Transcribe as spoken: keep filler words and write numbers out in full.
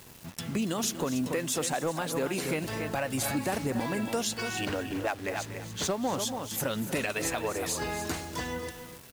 Vinos con intensos aromas de origen para disfrutar de momentos inolvidables. Somos Frontera de Sabores.